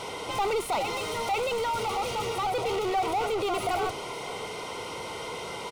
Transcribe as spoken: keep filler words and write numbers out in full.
Tamilisai pending లో ఉన్న మొత్తం పది బిల్లుల్లో మూడింటిని ప్రభుత్వం